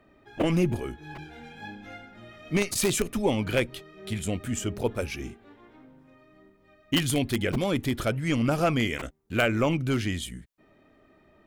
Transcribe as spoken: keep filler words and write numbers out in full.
en hébreu. Mais c'est surtout en grec qu'ils ont pu se propager. Ils ont également été traduits en araméen, la langue de Jésus.